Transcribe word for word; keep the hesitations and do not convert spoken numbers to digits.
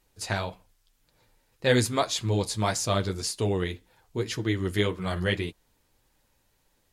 tell. There is much more to my side of the story, which will be revealed when I'm ready.